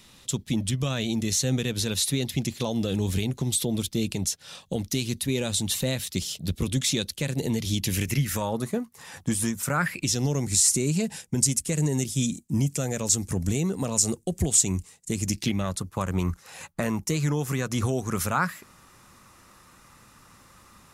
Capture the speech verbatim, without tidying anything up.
Op in Dubai in december hebben zelfs tweeëntwintig landen een overeenkomst ondertekend om tegen tweeduizend vijftig de productie uit kernenergie te verdrievoudigen. Dus de vraag is enorm gestegen. Men ziet kernenergie niet langer als een probleem, maar als een oplossing tegen die klimaatopwarming. En tegenover ja, die hogere vraag